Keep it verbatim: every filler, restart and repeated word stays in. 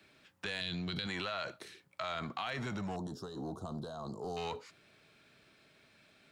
then with any luck, um, either the mortgage rate will come down or